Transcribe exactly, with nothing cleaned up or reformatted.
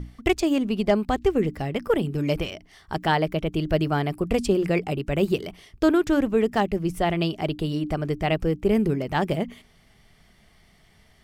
குற்றச்செயல் விகிதம் பத்து விழுக்காடு குறைந்துள்ளது. அக்காலகட்டத்தில் பதிவான குற்றச்செயல்கள் அடிப்படையில் தொன்னூற்றோரு விழுக்காட்டு விசாரணை அறிக்கையை தமது தரப்பு திறந்துள்ளதாக